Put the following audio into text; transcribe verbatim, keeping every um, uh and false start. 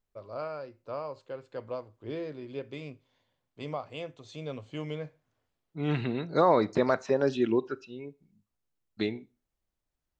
Tá lá e tal, os caras ficam bravos com ele, ele é bem, bem marrento, assim, né, no filme, né? Uhum. Não, e tem umas cenas de luta, assim, bem.